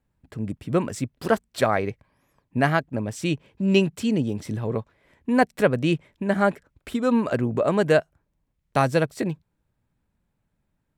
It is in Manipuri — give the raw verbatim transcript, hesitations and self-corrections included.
ꯊꯨꯝꯒꯤ ꯐꯤꯚꯝ ꯑꯁꯤ ꯄꯨꯔꯥ ꯆꯥꯏꯔꯦ! ꯅꯍꯥꯛꯅ ꯃꯁꯤ ꯅꯤꯡꯊꯤꯅ ꯌꯦꯡꯁꯤꯜꯍꯧꯔꯣ, ꯅꯠꯇ꯭ꯔꯕꯗꯤ ꯅꯍꯥꯛ ꯐꯤꯚꯝ ꯑꯔꯨꯕ ꯑꯃꯗ ꯇꯥꯖꯔꯛꯆꯅꯤ꯫